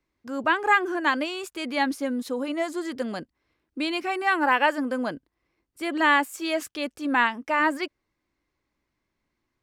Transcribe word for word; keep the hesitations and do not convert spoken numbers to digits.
गोबां रां होनानै स्टेडियामसिम सौहैनो जुजिदोंमोन, बेनिखायनो आं रागा जोंदोंमोन, जेब्ला सि.एस.के. टीमआ गाज्रि